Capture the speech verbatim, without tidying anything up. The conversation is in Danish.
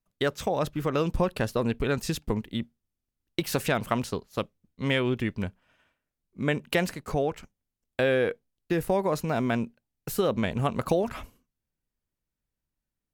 jeg tror også, vi får lavet en podcast om det på et eller andet tidspunkt i ikke så fjern fremtid, så mere uddybende. Men ganske kort. Øh, det foregår sådan, at man sidder med en hånd med kort,